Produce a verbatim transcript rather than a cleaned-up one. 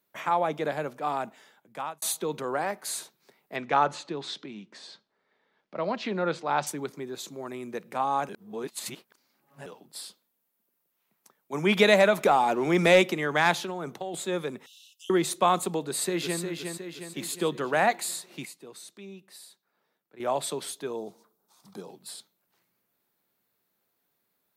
how I get ahead of God, God still directs and God still speaks. But I want you to notice lastly with me this morning that God builds. When we get ahead of God, when we make an irrational, impulsive, and irresponsible decision, decision, decision he still directs, he still speaks, but he also still builds.